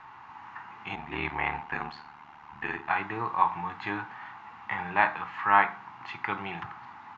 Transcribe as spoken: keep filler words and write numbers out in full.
In layman terms, the idea of merger and like a fried chicken meal.